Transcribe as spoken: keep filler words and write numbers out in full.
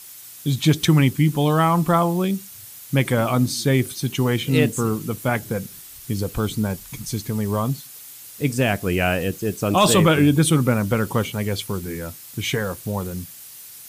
There's just too many people around, probably. Make an unsafe situation it's, for the fact that he's a person that consistently runs. Exactly. Yeah, it's it's unsafe. Also, but this would have been a better question, I guess, for the uh, the sheriff more than